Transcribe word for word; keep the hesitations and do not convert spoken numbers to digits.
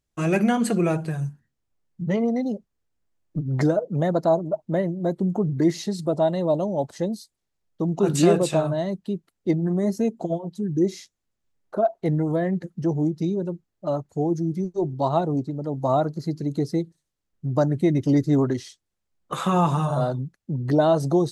अलग नाम से बुलाते हैं? नहीं नहीं नहीं नहीं। ग्ल- मैं बता मैं मैं तुमको डिशेस बताने वाला हूँ, ऑप्शंस। तुमको अच्छा ये अच्छा। बताना है कि इनमें से कौन सी डिश का इन्वेंट जो हुई थी, मतलब अ, खोज हुई थी, तो बाहर हुई थी, मतलब बाहर किसी तरीके से बन के निकली थी वो डिश। हाँ हाँ। ग्लासगो